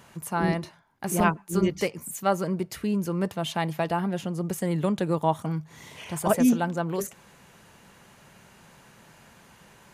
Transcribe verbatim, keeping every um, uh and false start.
Zeit. Also ja, so, es war so in between, so mit wahrscheinlich, weil da haben wir schon so ein bisschen die Lunte gerochen, dass das oh, jetzt so langsam losgeht.